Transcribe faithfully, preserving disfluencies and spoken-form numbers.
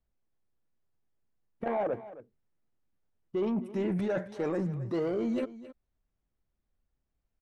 Cara, quem teve aquela ideia